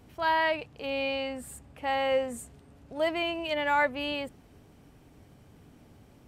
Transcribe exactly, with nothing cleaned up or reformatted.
Flag is because living in an R V is